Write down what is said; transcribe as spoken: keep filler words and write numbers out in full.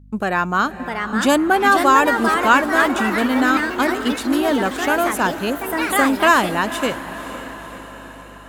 પરંપરામાં જન્મના વાળ ભૂતકાળના જીવનના અનિચ્છનીય લક્ષણો સાથે સંકળાયેલા છે.